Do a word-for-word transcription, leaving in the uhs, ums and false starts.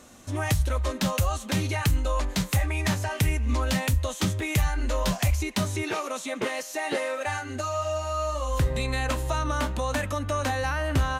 Nuestro con todos brillando, féminas al ritmo lento suspirando, éxitos y logros siempre celebrando. Dinero, fama, poder con toda el alma,